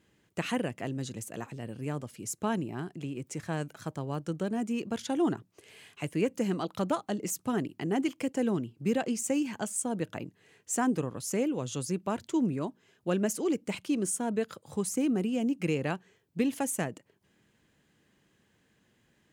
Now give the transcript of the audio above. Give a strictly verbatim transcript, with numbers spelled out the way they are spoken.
تحرك المجلس الأعلى للرياضة في إسبانيا لاتخاذ خطوات ضد نادي برشلونة، حيث يتهم القضاء الإسباني النادي الكتالوني برئيسيه السابقين ساندرو روسيل وجوزي بارتوميو والمسؤول التحكيم السابق خوسيه ماريا نيغريرا بالفساد